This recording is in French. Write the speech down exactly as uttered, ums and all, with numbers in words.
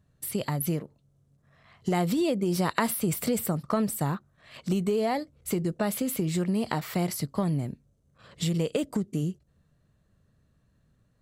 c'est à zéro. La vie est déjà assez stressante comme ça. L'idéal, c'est de passer ses journées à faire ce qu'on aime. Je l'ai écouté.